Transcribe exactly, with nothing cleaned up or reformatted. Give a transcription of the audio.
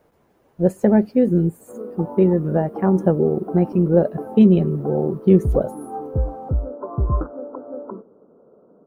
The Syracusans completed their counter-wall, making the Athenian wall useless.